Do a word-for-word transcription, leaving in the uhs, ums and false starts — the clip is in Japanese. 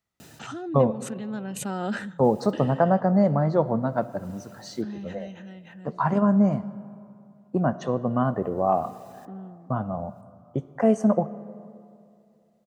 ファンでそう。もそれならさ。そう、ちょっとなかなかね、前情報なかったら難しいはいけどね。はいはいはい。でもあれはね、今ちょうどマーベルは、うん。ま、あの、いっかいそのお